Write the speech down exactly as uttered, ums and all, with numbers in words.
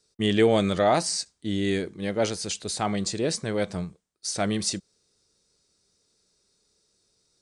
миллион раз, и мне кажется, что самое интересное в этом самим себе